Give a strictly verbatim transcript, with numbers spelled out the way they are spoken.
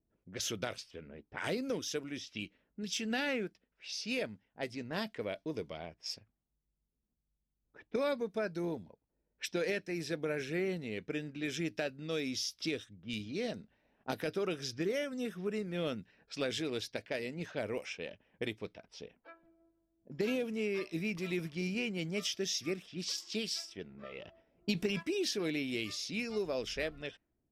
государственную тайну соблюсти, начинают всем одинаково улыбаться. Кто бы подумал, что это изображение принадлежит одной из тех гиен, о которых с древних времен сложилась такая нехорошая репутация. Древние видели в гиене нечто сверхъестественное и приписывали ей силу волшебных